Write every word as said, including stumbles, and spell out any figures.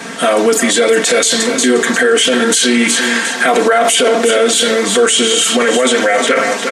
uh, with these other tests and do a comparison and see how the wrap up does and versus when it wasn't wrapped up.